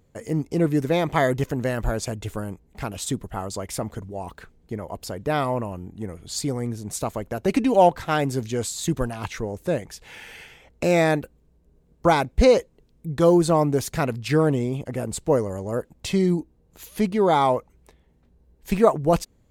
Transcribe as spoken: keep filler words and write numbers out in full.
in Interview with the Vampire, different vampires had different kind of superpowers. Like some could walk, you know, upside down on, you know, ceilings and stuff like that. They could do all kinds of just supernatural things. And Brad Pitt goes on this kind of journey, again, spoiler alert, to figure out, figure out what's